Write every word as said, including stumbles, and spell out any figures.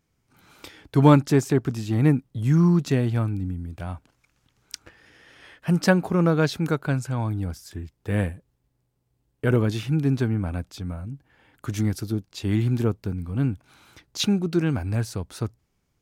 두 번째 셀프 디제이는 유재현 님입니다. 한창 코로나가 심각한 상황이었을 때 여러 가지 힘든 점이 많았지만 그 중에서도 제일 힘들었던 거는 친구들을 만날 수 없었,